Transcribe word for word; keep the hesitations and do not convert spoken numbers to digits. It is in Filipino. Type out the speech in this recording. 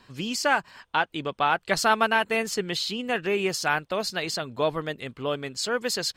visa at iba pa. At kasama natin si Miss Sheena Reyes Santos na isang Government Employment Services